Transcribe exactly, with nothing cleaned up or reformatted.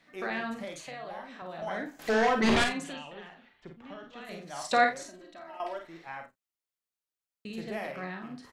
Brown Taylor, however, reminds us that life starts in the dark. Feet of the ground